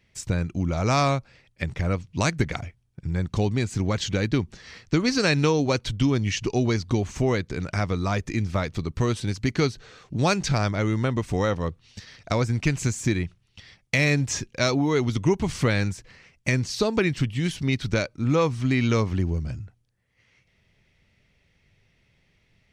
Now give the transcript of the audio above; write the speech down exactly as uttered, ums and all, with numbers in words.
stand ooh la la and kind of like the guy. And then called me and said, what should I do? The reason I know what to do and you should always go for it and have a light invite for the person is because one time, I remember forever, I was in Kansas City and uh, we were, it was a group of friends and somebody introduced me to that lovely, lovely woman.